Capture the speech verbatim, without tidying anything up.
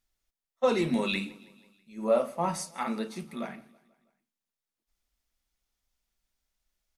Holy moly, you were fast on the zip line.